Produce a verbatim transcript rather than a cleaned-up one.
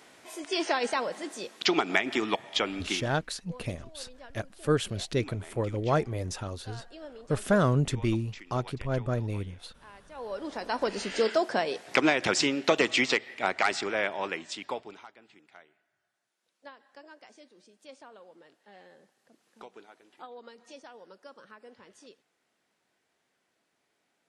是介绍一下我自己。中文名叫陸俊傑。Shacks and camps, at first mistaken for the white man's houses, are found to be occupied by natives. 叫我陸傳道或者是就都可以。咁咧頭先多謝主席誒介紹咧，我嚟自哥本哈根團契。那剛剛感謝主席介紹了我們呃哥本哈根團。呃，我們介紹了我們哥本哈根團契。